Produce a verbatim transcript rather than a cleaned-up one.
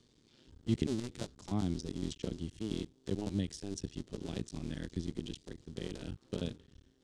You can make up climbs that use juggy feet. They won't make sense if you put lights on there because you could just break the beta. But